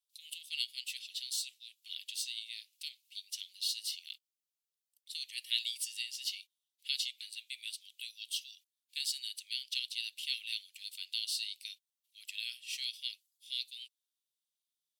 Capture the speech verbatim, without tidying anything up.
工作换来换去，好像似乎本来就是一个更平常的事情啊。所以我觉得谈离职这件事情，它其实本身并没有什么对或错，但是呢，怎么样交接的漂亮，我觉得反倒是一个我觉得需要画画工